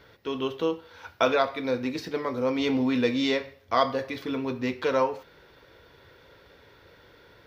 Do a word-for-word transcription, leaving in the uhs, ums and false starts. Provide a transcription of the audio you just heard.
तो दोस्तों अगर आपके नज़दीकी सिनेमाघरों में ये मूवी लगी है, आप जाके इस फिल्म को देख कर आओ।